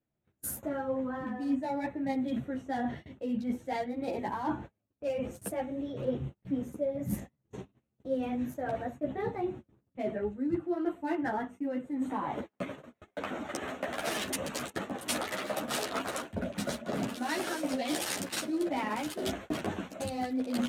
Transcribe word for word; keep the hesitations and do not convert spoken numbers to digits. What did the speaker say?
So, uh, these are recommended for some ages seven and up. There's seventy-eight pieces. And so, let's get building. Okay, they're really cool on the front. Now, let's see what's inside. Mine comes with two bags. And in